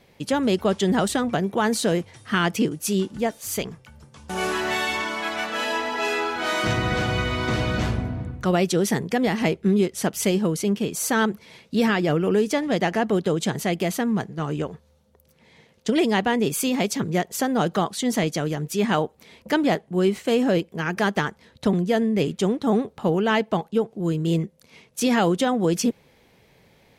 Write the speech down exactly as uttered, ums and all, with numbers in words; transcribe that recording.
將美國進口商品關稅下調至一成。各位早晨，今日係五月十四號星期三，以下由陸女珍為大家報道詳細嘅新聞內容。總理艾班尼斯喺尋日新內閣宣誓就任之後，今日會飛去雅加達同印尼總統普拉博沃會面，之後將會簽